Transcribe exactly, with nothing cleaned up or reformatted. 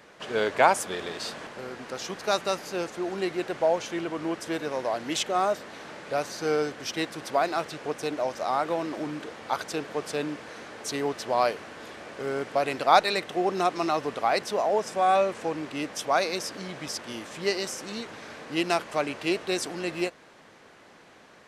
Äh, Gas wähle ich. Das Schutzgas, das für unlegierte Baustelle benutzt wird, ist also ein Mischgas. Das besteht zu zweiundachtzig Prozent aus Argon und achtzehn Prozent C O zwei. Bei den Drahtelektroden hat man also drei zur Auswahl, von G zwei S I bis G vier S I, je nach Qualität des unlegierten